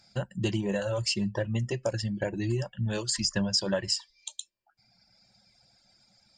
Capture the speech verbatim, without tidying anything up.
deliberada o accidentalmente para sembrar de vida nuevos sistemas solares.